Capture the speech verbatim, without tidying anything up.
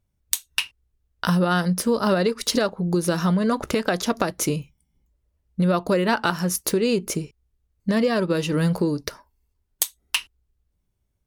Abantu abarikukira kuguza hamwe n'okuteeka chapati nibakorera aha situriiti nari aha rubaju rw'enguuto.